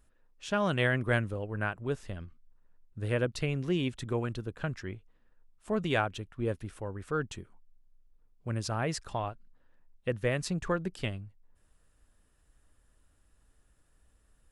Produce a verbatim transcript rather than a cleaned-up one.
Chaloner and Granville were not with him. They had obtained leave to go into the country, for the object we have before referred to. When his eyes caught, advancing toward the king,